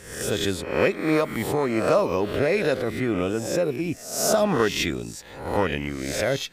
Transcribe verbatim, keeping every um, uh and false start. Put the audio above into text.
Uh, just Wake Me Up Before You Go Go played at their funeral instead of these somber tunes, according to new research.